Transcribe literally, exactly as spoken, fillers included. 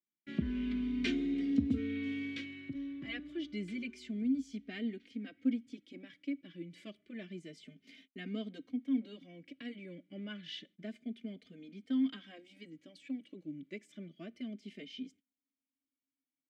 À l'approche des élections municipales, le climat politique est marqué par une forte polarisation. La mort de Quentin Derenque à Lyon, en marge d'affrontements entre militants, a ravivé des tensions entre groupes d'extrême droite et antifascistes.